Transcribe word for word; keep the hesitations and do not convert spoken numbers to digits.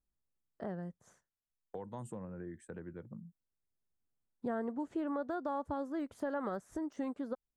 Evet. Oradan sonra nereye yükselebilirdim? Yani bu firmada daha fazla yükselemezsin çünkü